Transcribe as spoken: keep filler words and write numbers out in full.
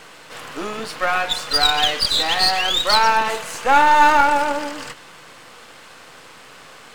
Whose broad stripes and bright stars